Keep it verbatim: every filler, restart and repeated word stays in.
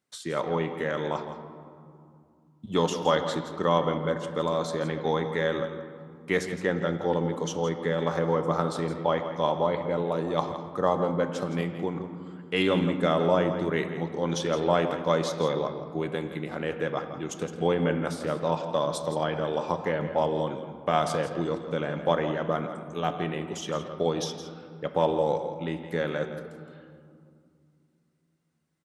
siellä oikealla, jos vaikka sitten Gravenbergs pelaa siellä niin oikealla keskikentän kolmikos oikealla, he voi vähän siinä paikkaa vaihdella ja Gravenbergs on niin kuin, ei ole mikään laituri, mutta on siellä laitakaistoilla kuitenkin ihan etevä, just että voi mennä sieltä ahtaasta laidalla, hakeen pallon, pääsee pujottelemaan pari jävän läpi niin kuin sieltä pois ja pallo liikkeelle. Et